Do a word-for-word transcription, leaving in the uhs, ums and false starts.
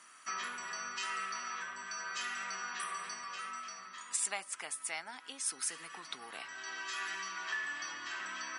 Svetska scena i susedne kulture.